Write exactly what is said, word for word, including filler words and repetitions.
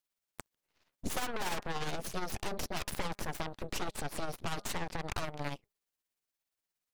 Some libraries use internet filters on computers used by children only.